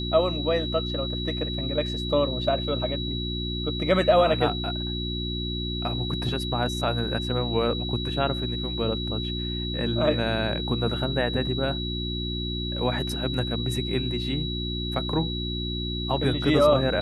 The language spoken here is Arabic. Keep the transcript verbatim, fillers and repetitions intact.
اول موبايل تاتش لو تفتكر كان جالاكسي ستار ومش عارف ايه والحاجات دي. كنت جامد قوي انا كده. انا أنا ما كنتش اسمع لسه عن الاسامي الموبايلات، ما كنتش اعرف ان في موبايلات تاتش. ايوه ال... كنا دخلنا اعدادي بقى، واحد صاحبنا كان مسك ال جي، فاكره؟ ابيض ال جي كده اه. صغير